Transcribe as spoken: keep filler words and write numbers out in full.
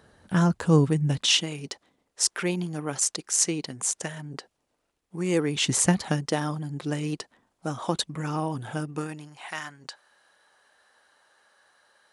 alcove in that shade, screening a rustic seat and stand. Weary she sat her down and laid the hot brow on her burning hand.